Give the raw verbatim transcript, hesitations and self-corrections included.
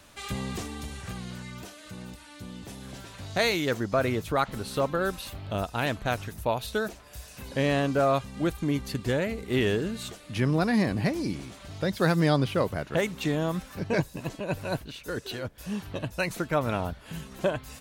Hey everybody, it's Rock of the Suburbs. Uh, I am Patrick Foster, and uh, with me today is... Jim Lenahan. Hey, thanks for having me on the show, Patrick. Hey, Jim. Sure, Jim. Thanks for coming on.